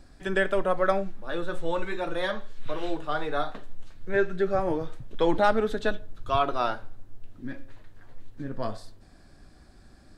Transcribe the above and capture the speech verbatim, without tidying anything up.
इतनी देर तक उठा पड़ा हूँ भाई, उसे फोन भी कर रहे हैं पर वो उठा नहीं रहा। मेरे तो जुकाम होगा तो उठा फिर उसे। चल कार्ड कहाँ है? मे, मेरे पास